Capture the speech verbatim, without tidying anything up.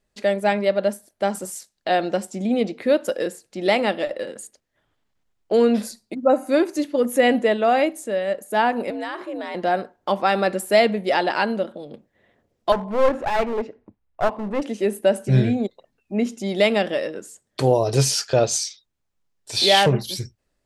sagen die aber, dass, dass, es, ähm, dass die Linie, die kürzer ist, die längere ist. Und über fünfzig Prozent der Leute sagen im Nachhinein dann auf einmal dasselbe wie alle anderen. Obwohl es eigentlich offensichtlich ist, dass die Hm. Linie nicht die längere ist. Boah, das ist krass. Das ist Ja, schon ein das ist, bisschen.